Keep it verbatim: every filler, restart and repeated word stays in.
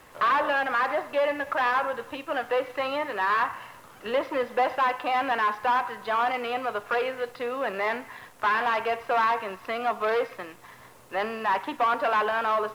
I learn them. I just get in the crowd with the people, and if they sing it, and I listen as best I can, then I start to joining in with a phrase or two, and then finally I get so I can sing a verse, and then I keep on till I learn all the